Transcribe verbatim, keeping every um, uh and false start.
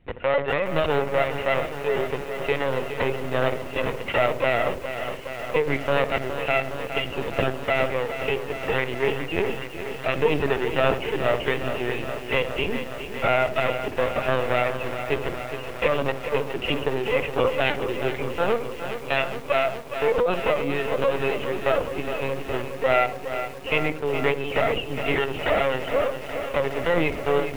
The project metal right in front of the generally taking down the trout valve. Every five hundred tons into the gun valve will hit the any residue. And these are the results of our residue testing uh, based upon a whole range of different elements that particular export market is looking for. And uh, we'll also use a lot of these results in terms of uh, chemical registration here in Australia. So it's a very important